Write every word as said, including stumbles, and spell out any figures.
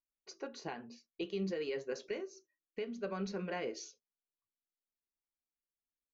Tots Sants i quinze dies després, temps de bon sembrar és.